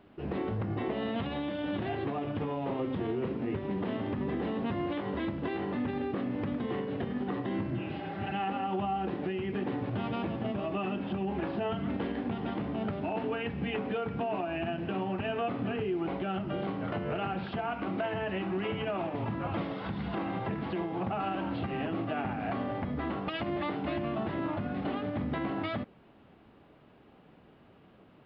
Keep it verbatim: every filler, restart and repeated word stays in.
One call to me. And I was baby, Mama told me, son, always be a good boy and don't ever play with guns. But I shot a man in Rio to watch him die.